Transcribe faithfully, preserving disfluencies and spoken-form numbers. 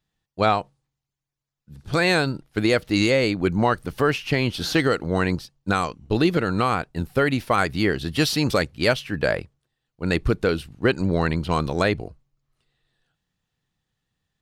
Well, the plan for the F D A would mark the first change to cigarette warnings, now, believe it or not, in thirty-five years. It just seems like yesterday when they put those written warnings on the label.